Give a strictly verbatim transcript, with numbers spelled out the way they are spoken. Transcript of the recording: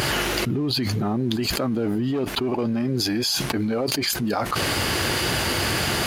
Lusignan liegt an der Via Turonensis, dem nördlichsten Jakobsweg.